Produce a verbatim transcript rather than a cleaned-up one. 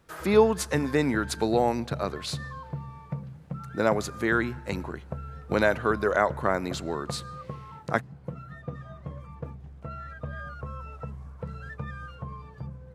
Fields and vineyards belong to others. Then I was very angry when I'd heard their outcry in these words. I